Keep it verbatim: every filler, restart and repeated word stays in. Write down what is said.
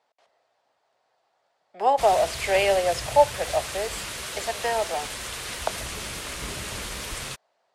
Mobile Australia's corporate office is in Melbourne.